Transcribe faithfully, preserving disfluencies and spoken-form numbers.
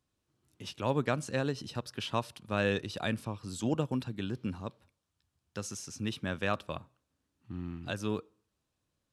Ich glaube, ganz ehrlich, ich habe es geschafft, weil ich einfach so darunter gelitten habe, dass es es nicht mehr wert war. Hm. Also